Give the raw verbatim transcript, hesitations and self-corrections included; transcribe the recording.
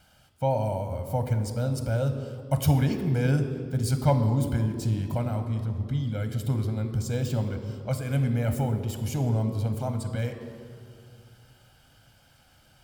for at, for at kalde en spade en spade, og tog det ikke med, da de så kom med udspil til grønne afgifter på biler, og ikke så stod der sådan en passage om det, og så ender vi med at få en diskussion om det sådan frem og tilbage.